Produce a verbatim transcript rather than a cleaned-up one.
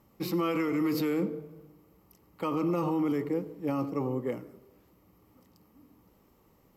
ശിഷ്യന്മാർ ഒരുമിച്ച് കഫർന്നഹൂമിലേക്ക് യാത്ര പോവുകയാണ്.